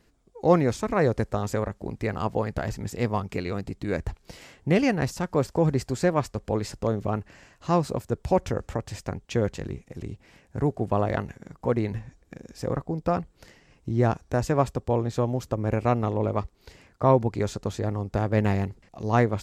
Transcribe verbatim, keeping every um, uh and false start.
on, jossa rajoitetaan seurakuntien avointa esimerkiksi evankeliointityötä. Neljä näistä sakoista kohdistui Sevastopolissa toimivaan House of the Potter Protestant Church, eli, eli Rukuvalajan kodin seurakuntaan. Ja tämä Sevastopol, niin se on Mustanmeren rannalla oleva kaupunki, jossa tosiaan on tämä Venäjän